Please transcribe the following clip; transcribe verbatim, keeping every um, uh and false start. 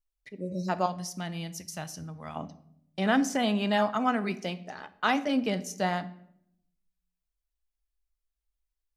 people who have all this money and success in the world. And I'm saying, you know, I want to rethink that. I think it's that